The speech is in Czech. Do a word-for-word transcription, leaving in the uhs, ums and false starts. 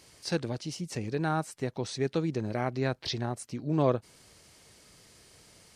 roce dva tisíce jedenáct jako Světový den rádia třináctého února.